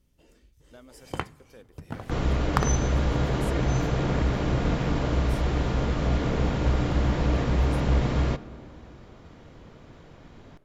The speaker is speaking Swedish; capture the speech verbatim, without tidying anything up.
Nej, men så jag tycker att det är lite helt...